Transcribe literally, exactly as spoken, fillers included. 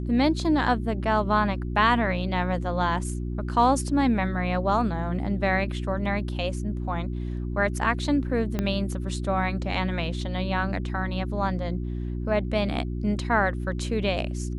The mention of the galvanic battery, nevertheless, recalls to my memory a well-known and very extraordinary case in point where its action proved the means of restoring to animation a young attorney of London who had been interred for two days.